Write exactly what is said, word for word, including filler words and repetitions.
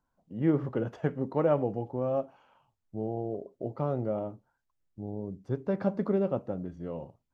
裕福なタイプ。これはもう僕は、もう、おかんが、もう絶対買ってくれなかったんですよ。